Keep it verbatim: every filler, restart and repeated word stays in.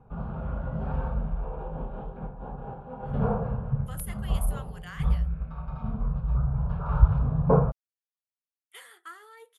Você conheceu a muralha? Ai,